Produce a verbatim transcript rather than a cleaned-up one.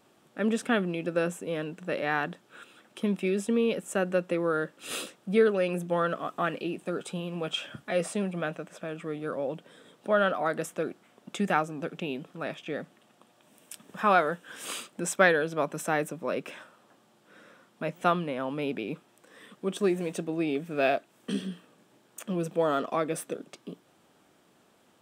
I'm just kind of new to this, and the ad confused me. It said that they were yearlings born on eight thirteen, which I assumed meant that the spiders were a year old, born on August two thousand thirteen, last year. However, the spider is about the size of, like, my thumbnail, maybe, which leads me to believe that it was born on August thirteenth.